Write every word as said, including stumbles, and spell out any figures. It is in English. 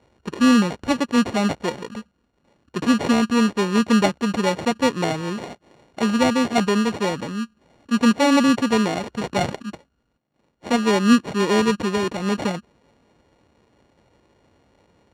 The team was perfectly transported. The two champions were reconducted to their separate lanes, as the others had been before them, in conformity to the laws prescribed. Several meets were ordered to wait on the champ.